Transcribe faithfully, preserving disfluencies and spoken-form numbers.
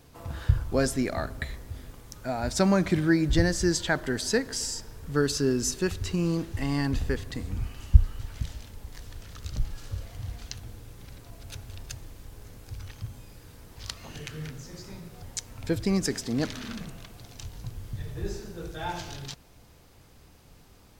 was the ark. Uh, if someone could read Genesis chapter six, verses fifteen and fifteen. fifteen and sixteen, yep. And this is the fashion